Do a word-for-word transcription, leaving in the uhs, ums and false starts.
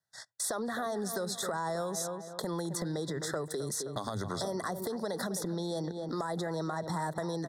Sometimes those trials can lead to major trophies. one hundred percent. And I think when it comes to me and my journey and my path, I mean,